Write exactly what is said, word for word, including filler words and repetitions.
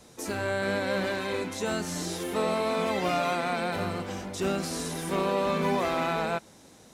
Just for a while, just for a while.